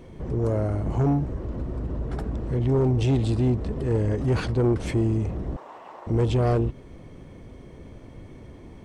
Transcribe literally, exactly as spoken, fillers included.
وهم اليوم جيل جديد يخدم في مجال